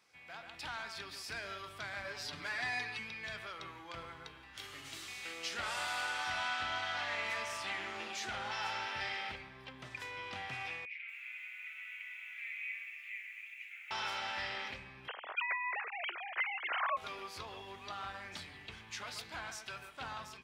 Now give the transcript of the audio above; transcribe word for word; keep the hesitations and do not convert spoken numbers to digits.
Baptize yourself as a man you never were. Try, yes you try. Those old lines you trespassed a thousand